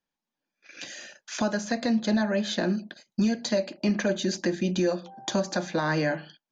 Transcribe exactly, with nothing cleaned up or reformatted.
For the second generation, NewTek introduced the Video Toaster Flyer.